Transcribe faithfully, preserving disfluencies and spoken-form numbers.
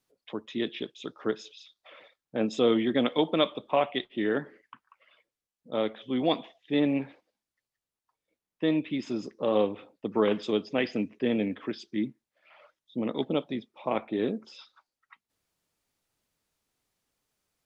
tortilla chips or crisps. And so you're going to open up the pocket here because uh, we want thin, thin pieces of the bread so it's nice and thin and crispy. So I'm going to open up these pockets.